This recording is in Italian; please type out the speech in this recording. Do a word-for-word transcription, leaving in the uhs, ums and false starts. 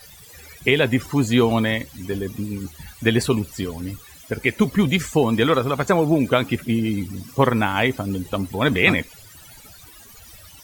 e la diffusione delle, delle soluzioni. Perché tu più diffondi, allora se la facciamo ovunque, anche i fornai fanno il tampone, bene,